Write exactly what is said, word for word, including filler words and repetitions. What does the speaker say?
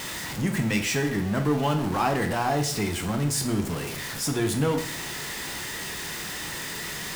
You can make sure your number one ride or die stays running smoothly, so there's no